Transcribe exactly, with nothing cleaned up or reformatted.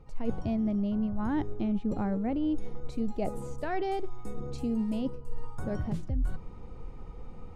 type in the name you want, and you are ready to get started to make your custom